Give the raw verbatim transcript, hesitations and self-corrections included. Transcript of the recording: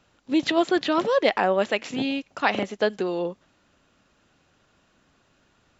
which was a drama that I was actually quite hesitant to